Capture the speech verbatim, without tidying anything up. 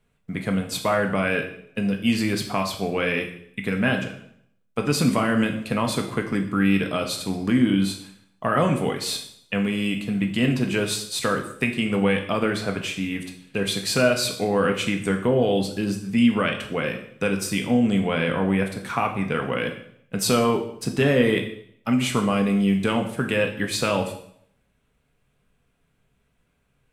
and become inspired by it in the easiest possible way you can imagine. But this environment can also quickly breed us to lose our own voice, and we can begin to just start thinking the way others have achieved their success or achieved their goals is the right way, that it's the only way, or we have to copy their way. And so today, I'm just reminding you, don't forget yourself.